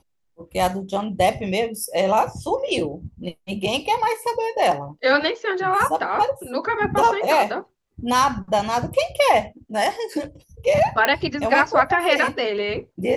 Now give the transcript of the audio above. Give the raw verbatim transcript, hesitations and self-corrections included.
Porque a do Johnny Depp mesmo, ela sumiu. Ninguém quer mais saber dela. Eu nem sei onde ela tá. Desaparece- Nunca me passou em É, nada. nada, nada. Quem quer, né? Porque Para que é uma desgraçou a coisa carreira assim. dele, hein?